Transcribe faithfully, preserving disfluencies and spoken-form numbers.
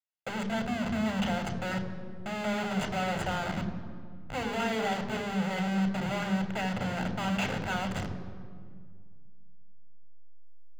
There's nothing human Casper. No one's well as on. So why did I believe in the morning cat in that pawn shirt house?